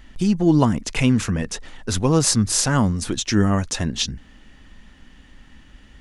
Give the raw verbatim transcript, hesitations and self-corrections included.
Feeble light came from it, as well as some sounds which drew our attention.